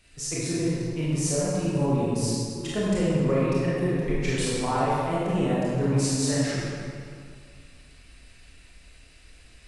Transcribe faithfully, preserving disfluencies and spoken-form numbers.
This exhibit in seventeen volumes, which contain great and vivid pictures of life and the end of the recent century.